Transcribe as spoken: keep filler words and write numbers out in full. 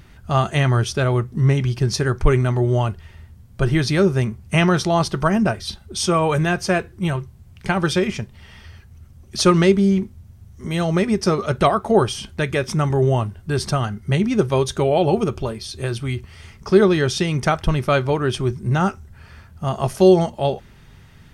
uh, Amherst that I would maybe consider putting number one. But here's the other thing. Amherst lost to Brandeis. So, and that's that, you know, conversation. So maybe, you know, maybe it's a, a dark horse that gets number one this time. Maybe the votes go all over the place, as we clearly are seeing top twenty-five voters with not uh, a full